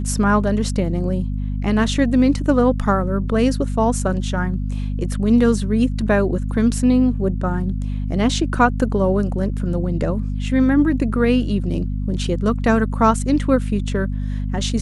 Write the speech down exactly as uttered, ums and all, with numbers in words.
smiled understandingly, and ushered them into the little parlor, ablaze with fall sunshine, its windows wreathed about with crimsoning woodbine. And as she caught the glow and glint from the window, she remembered the gray evening when she had looked out across into her future as she